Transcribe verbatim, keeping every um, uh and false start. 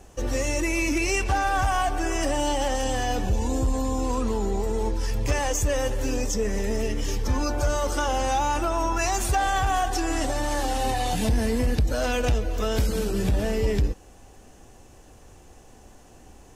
तेरी ही बात है भूलूं कैसे तुझे, तू तो ख्यालों में साथ है, है ये तड़पन है ये